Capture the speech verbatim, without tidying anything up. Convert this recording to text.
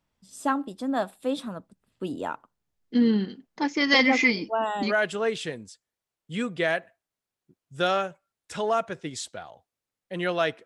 相比，真的非常的不不一样。嗯，到现在就是 Congratulations, you get the telepathy spell. And you're like,